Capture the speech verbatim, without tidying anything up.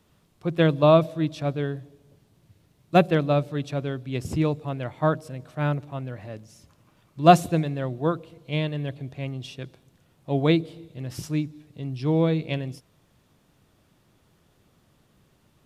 Put their love for each other, let their love for each other be a seal upon their hearts and a crown upon their heads. Bless them in their work and in their companionship, awake and asleep, in joy and in